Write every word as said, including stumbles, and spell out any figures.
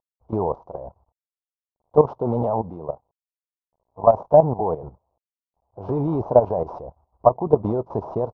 и острое. То, что меня убило. Восстань, воин. Живи и сражайся, покуда бьется сердце